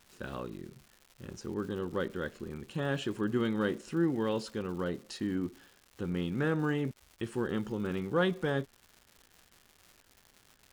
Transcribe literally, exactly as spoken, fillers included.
value. And so we're going to write directly in the cache. If we're doing write through, we're also going to write to the main memory. If we're implementing write back,